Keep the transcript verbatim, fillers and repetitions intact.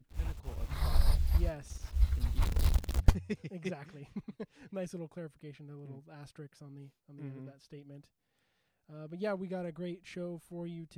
pinnacle of power. Yes. Indeed. Exactly. Nice little clarification, a little mm. asterisk on the on the mm-hmm. end of that statement. Uh, but yeah, we got a great show for you today.